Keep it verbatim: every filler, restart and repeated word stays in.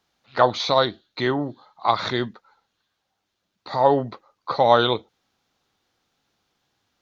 Gawsai giw achub pawb coel.